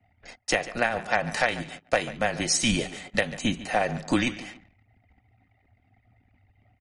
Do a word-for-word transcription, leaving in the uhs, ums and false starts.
จากลาวผ่านไทยไปมาเลเซียดังที่ท่านกุลิต